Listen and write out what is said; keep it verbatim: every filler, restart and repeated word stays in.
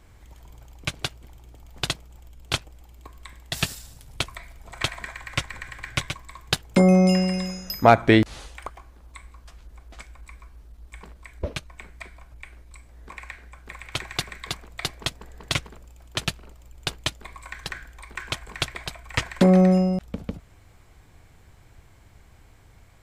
Matei.